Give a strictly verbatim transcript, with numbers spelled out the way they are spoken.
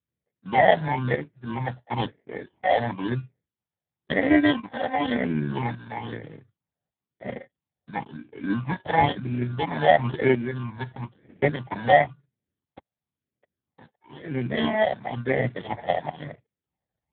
نوع من الناس اللي انا كنت اتعامل بيهم الذكرى بالنسبة لي نوع من الذكرى الذكرى كلها اللي هي عندها تشريح